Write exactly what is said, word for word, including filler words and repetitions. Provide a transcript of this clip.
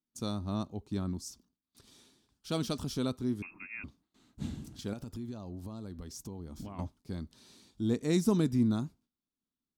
צא האוקיינוס. עכשיו אני אשאל אותך שאלת טריוויה. שאלת הטריוויה האהובה עליי בהיסטוריה. וואו. כן. לאיזו מדינה